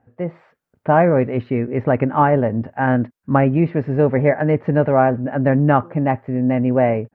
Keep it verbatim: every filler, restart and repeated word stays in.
This thyroid issue is like an island, and my uterus is over here and it's another island, and they're not connected in any way.